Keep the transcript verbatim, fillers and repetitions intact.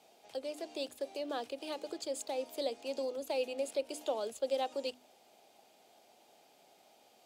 और गाइस आप देख सकते हो मार्केट यहाँ पे कुछ इस टाइप से लगती है, दोनों साइड इन्हें इस टाइप के स्टॉल्स वगैरह आपको देख